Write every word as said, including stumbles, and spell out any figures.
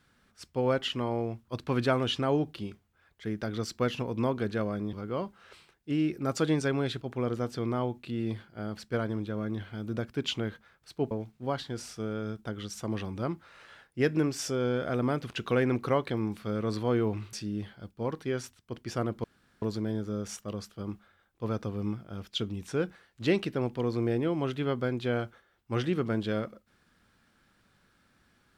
społeczną odpowiedzialność nauki, czyli także społeczną odnogę działań i na co dzień zajmuje się popularyzacją nauki, wspieraniem działań dydaktycznych, współpracą właśnie z, także z samorządem. Jednym z elementów, czy kolejnym krokiem w rozwoju Port jest podpisane porozumienie ze starostwem powiatowym w Trzebnicy. Dzięki temu porozumieniu możliwe będzie, możliwe będzie